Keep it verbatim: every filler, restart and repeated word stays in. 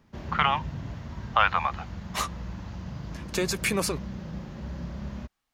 그럼 알다마다 재즈 피넛은